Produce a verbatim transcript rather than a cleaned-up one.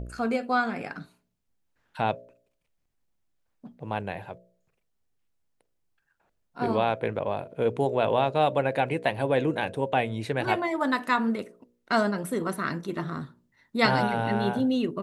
เขาเรียกว่าอะไรอ่ะครับประมาณไหนครับหรือว่าเออเป็นแบบว่าเออพวกแบบว่าก็วรรณกรรมที่แต่งให้วัยรุ่นอ่านทั่วไปอย่างนี้ใช่ไหมครับไม่ไม่วรรณกรรมเด็กเออหนังสือภาษาอังกฤษอะค่ะอย่างอ่อย่างอันนี้ที่ามีอยู่ก็